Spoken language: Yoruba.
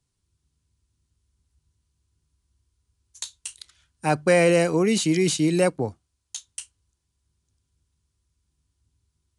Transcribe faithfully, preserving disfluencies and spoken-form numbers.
Àpẹẹrẹ oríṣiríṣi lẹ̀pọ̀